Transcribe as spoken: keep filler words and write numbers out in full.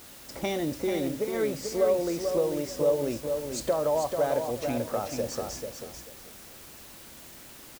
Cannon theory very slowly, slowly, slowly start off radical chain processes.